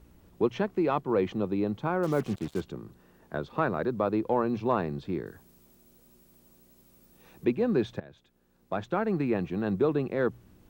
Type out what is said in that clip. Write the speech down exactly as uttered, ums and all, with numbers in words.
We'll check the operation of the entire emergency system, as highlighted by the orange lines here. Begin this test by starting the engine and building air